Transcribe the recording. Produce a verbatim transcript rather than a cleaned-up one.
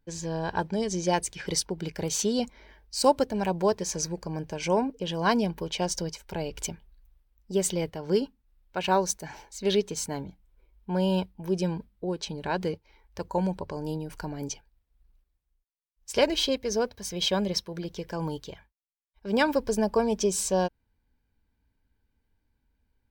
из одной из азиатских республик России с опытом работы со звукомонтажом и желанием поучаствовать в проекте. Если это вы, пожалуйста, свяжитесь с нами. Мы будем очень рады такому пополнению в команде. Следующий эпизод посвящен Республике Калмыкия. В нем вы познакомитесь с